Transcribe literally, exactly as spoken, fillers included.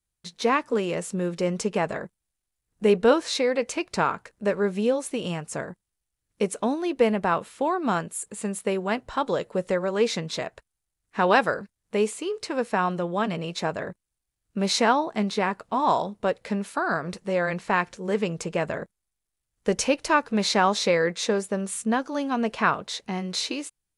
Jack Lias moved in together. They both shared a TikTok that reveals the answer. It's only been about four months since they went public with their relationship. However, they seem to have found the one in each other. Michelle and Jack all but confirmed they are in fact living together. The TikTok Michelle shared shows them snuggling on the couch, and she's